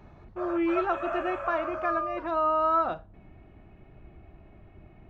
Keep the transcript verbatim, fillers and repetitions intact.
อุ้ยเราก็จะได้ไปด้วยกันแล้วไงเธอ